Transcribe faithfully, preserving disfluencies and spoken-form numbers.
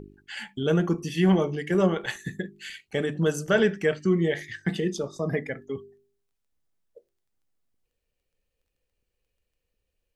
اللي انا كنت فيهم قبل كده م- كانت مزبله كرتون يا اخي، ما كانتش اغصانها كرتون.